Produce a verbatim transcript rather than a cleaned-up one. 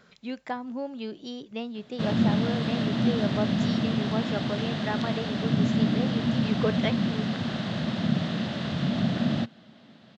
You come home, you eat, then you take your shower, then you play your PUB-G, then you watch your Korean drama, then you go to sleep, then you think you got time to